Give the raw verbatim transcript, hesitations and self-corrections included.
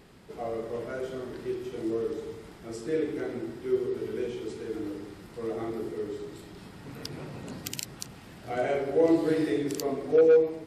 Our professional kitchen works and still can do a delicious dinner for a hundred persons. I have warm greetings from all